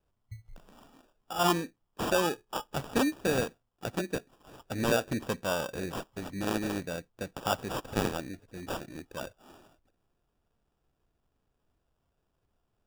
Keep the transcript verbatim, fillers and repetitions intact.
Um, so I think that I think that American football is, is really the, the toughest place in that